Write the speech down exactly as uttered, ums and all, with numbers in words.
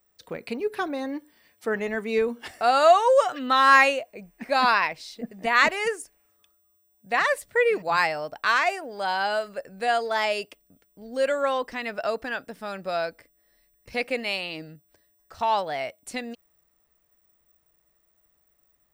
quick. Can you come in for an interview? Oh my gosh. That is, that's pretty wild. I love the like literal kind of open up the phone book, pick a name, call it. To me,